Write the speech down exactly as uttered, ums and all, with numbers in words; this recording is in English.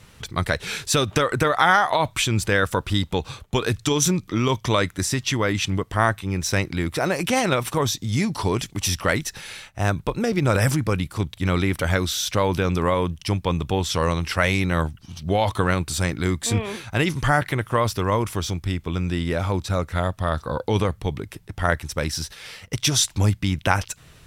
Okay, so there there are options there for people, but it doesn't look like the situation with parking in Saint Luke's. And again, of course, you could, which is great, um, but maybe not everybody could, you know, leave their house, stroll down the road, jump on the bus or on a train or walk around to Saint Luke's. Mm. And, and even parking across the road for some people in the uh, hotel car park or other public parking spaces, it just might be that